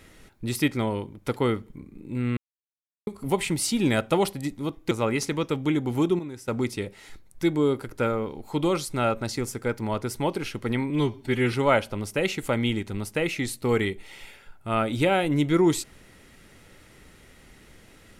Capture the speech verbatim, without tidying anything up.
действительно такой, в общем, сильный от того, что, вот ты сказал, если бы это были бы выдуманные события, ты бы как-то художественно относился к этому, а ты смотришь и поним, ну, переживаешь там настоящие фамилии, там настоящие истории. Я не берусь